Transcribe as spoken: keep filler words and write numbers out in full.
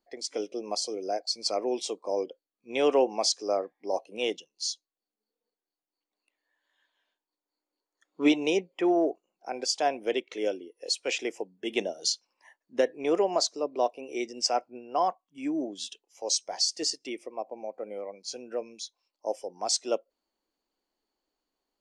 skeletal muscle relaxants are also called neuromuscular blocking agents. We need to understand very clearly, especially for beginners, that neuromuscular blocking agents are not used for spasticity from upper motor neuron syndromes or for muscular